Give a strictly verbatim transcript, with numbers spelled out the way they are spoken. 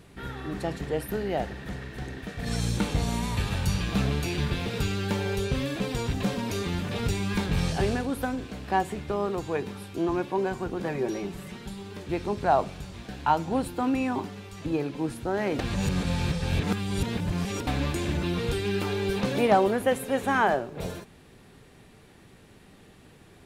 Muchachos, ya estudiaron. A mí me gustan casi todos los juegos. No me pongan juegos de violencia. Yo he comprado a gusto mío y el gusto de ellos. Mira, uno está estresado.